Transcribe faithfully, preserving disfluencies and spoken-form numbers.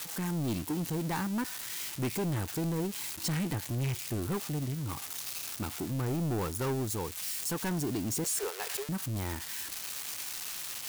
cam nhìn cũng thấy đã mắt, vì cây nào cây nấy trái đặc nghẹt từ gốc lên đến ngọn. Mà cũng mấy mùa dâu rồi, sao cam dự định sẽ sửa lại cái nóc nhà